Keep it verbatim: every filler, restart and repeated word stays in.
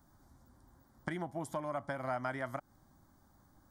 Primo posto allora per Maria Vrana.